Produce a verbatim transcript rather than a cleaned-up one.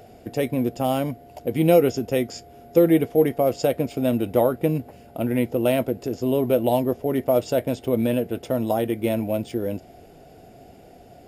You're taking the time. If you notice, it takes thirty to forty-five seconds for them to darken underneath the lamp. It takes a little bit longer, forty-five seconds to a minute, to turn light again once you're in.